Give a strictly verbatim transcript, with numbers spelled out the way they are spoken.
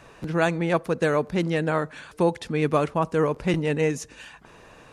rang me up with their opinion or spoke to me about what their opinion is.